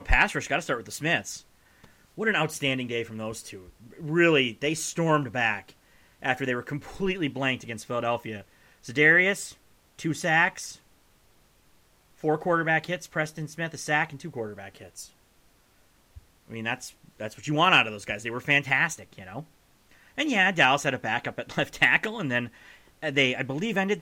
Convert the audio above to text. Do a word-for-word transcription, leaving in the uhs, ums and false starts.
pass rush, got to start with the Smiths. What an outstanding day from those two. Really, they stormed back after they were completely blanked against Philadelphia. Za'Darius, two sacks, four quarterback hits. Preston Smith, a sack and two quarterback hits. I mean, that's that's what you want out of those guys. They were fantastic, you know. And yeah, Dallas had a backup at left tackle, and then they, I believe, ended